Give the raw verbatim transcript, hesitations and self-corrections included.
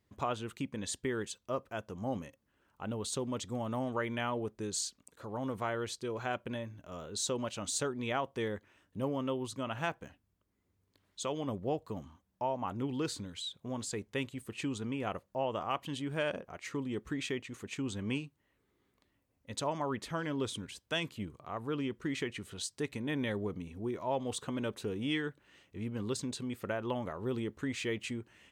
positive, keeping the spirits up at the moment. I know there's so much going on right now with this coronavirus still happening. Uh, there's so much uncertainty out there. No one knows what's going to happen. So I want to welcome all my new listeners. I want to say thank you for choosing me out of all the options you had. I truly appreciate you for choosing me. And to all my returning listeners, thank you. I really appreciate you for sticking in there with me. We're almost coming up to a year. If you've been listening to me for that long, I really appreciate you.